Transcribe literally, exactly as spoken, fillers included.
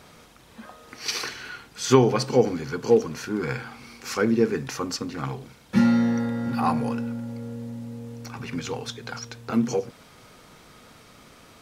So, was brauchen wir? Wir brauchen für Frei wie der Wind von Santiago ein A-Moll. Habe ich mir so ausgedacht. Dann brauchen